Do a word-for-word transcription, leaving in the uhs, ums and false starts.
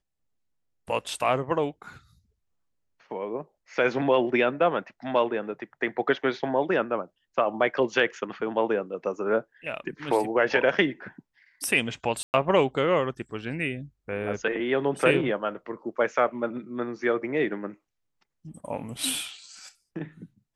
Pode estar broke. Fogo. Se és uma lenda, mano, tipo uma lenda, tipo, tem poucas coisas que são uma lenda, mano. Sabe, Michael Jackson foi uma lenda, estás a ver? Yeah, tipo, fogo, tipo, o gajo era rico. Sim, mas pode estar broke agora, tipo, hoje em dia. É... Mas aí eu não estaria, mano, porque o pai sabe manusear o dinheiro, mano. Oh, mas...